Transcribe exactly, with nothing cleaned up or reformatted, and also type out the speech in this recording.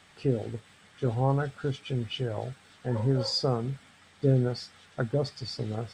killed Johanna Christian Schell and his son Denis Augustinus